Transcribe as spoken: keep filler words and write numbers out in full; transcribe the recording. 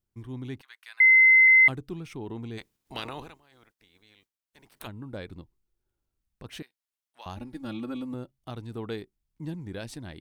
റൂമിലേക്ക് വെക്കാൻ അടുത്തുള്ള ഷോറൂമിലെ മനോഹരമായ ഒരു ടിവിയിൽ എനിക്ക് കണ്ണുണ്ടായിരുന്നു, പക്ഷേ വാറന്റി നല്ലതല്ലെന്ന് അറിഞ്ഞതോടെ ഞാൻ നിരാശനായി.